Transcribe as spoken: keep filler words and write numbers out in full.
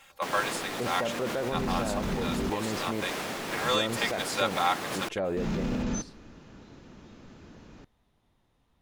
The hardest thing is actually doing that, something that is close to nothing, and really taking a step back and